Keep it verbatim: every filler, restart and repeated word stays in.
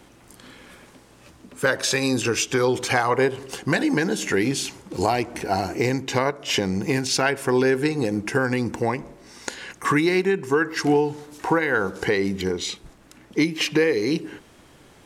Vaccines are still touted. Many ministries, like uh, In Touch and Insight for Living and Turning Point, created virtual prayer pages. Each day,